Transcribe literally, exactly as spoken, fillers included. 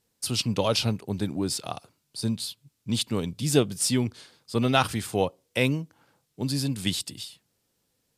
zwischen Deutschland und den U S A sind nicht nur in dieser Beziehung, sondern nach wie vor eng und sie sind wichtig.